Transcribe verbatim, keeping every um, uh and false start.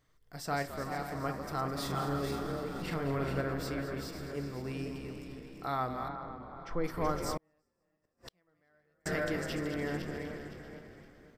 aside from, from Michael Thomas, who's really becoming one of the better receivers in the league. Um, Traquan Smith, Junior